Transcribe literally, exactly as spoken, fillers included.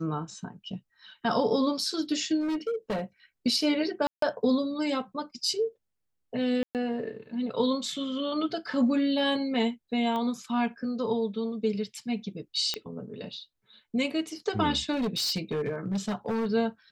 açısından sanki. Yani o olumsuz düşünme değil de bir şeyleri daha olumlu yapmak için e, hani olumsuzluğunu da kabullenme veya onun farkında olduğunu belirtme gibi bir şey olabilir. Negatifte ben Hmm. şöyle bir şey görüyorum. Mesela orada